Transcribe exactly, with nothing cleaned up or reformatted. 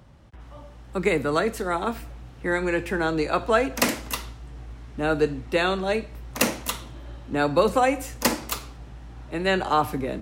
Okay, the lights are off. Here I'm going to turn on the up light. Now the down light. Now both lights. And then off again.